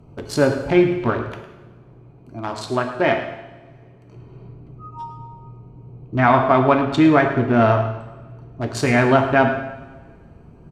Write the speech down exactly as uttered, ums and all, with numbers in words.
that says page break, and I'll select that. Now if I wanted to, I could, uh, like say I left out